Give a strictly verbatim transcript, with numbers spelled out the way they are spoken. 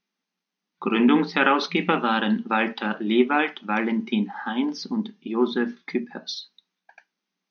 Gründungsherausgeber waren Walter Lewald, Valentin Heinz und Joseph Cüppers.